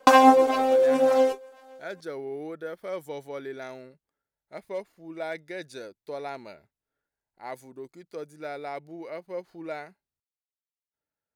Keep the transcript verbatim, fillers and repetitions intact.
edze wòwo ɖe eƒe vɔvɔli la ŋu. Eƒe ƒu la ge dze tɔ la me. Avu ɖokuitɔdila la bu eƒe ƒu la.